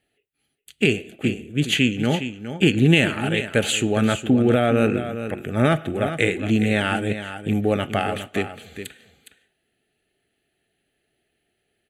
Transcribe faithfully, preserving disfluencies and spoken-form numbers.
e qui vicino e lineare per sua natura, proprio la natura è lineare in buona parte.